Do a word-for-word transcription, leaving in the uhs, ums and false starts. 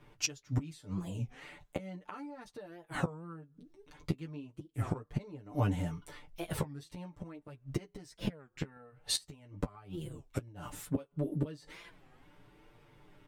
just recently, and I asked uh, her to give me the, her opinion on him from the standpoint, like, did this character stand by you enough? What, what was